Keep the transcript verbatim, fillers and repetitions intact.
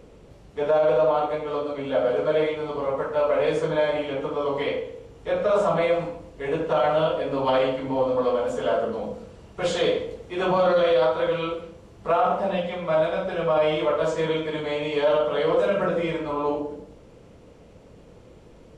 ഗതാഗത മാർഗങ്ങളൊന്നുമില്ല. പരുമലയിൽ നിന്ന് പുറപ്പെട്ട പഴയ സെമിനാരിയിൽ എത്തുന്നതൊക്കെ എത്ര സമയം എടുത്താണ് എന്ന് വായിക്കുമ്പോൾ നമ്മൾ മനസ്സിലാക്കുന്നു. പക്ഷേ ഇതുപോലുള്ള യാത്രകൾ പ്രാർത്ഥനയ്ക്കും മനനത്തിനുമായി വട്ടശ്ശേരിൽ തിരുമേനി ഏറെ പ്രയോജനപ്പെടുത്തിയിരുന്നുള്ളൂ